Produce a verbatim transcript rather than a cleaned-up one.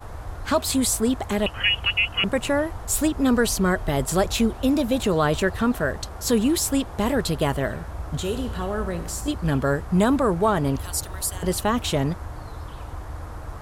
Helps you sleep at a temperature? Sleep Number smart beds let you individualize your comfort, so you sleep better together. J D Power ranks Sleep Number number one in customer satisfaction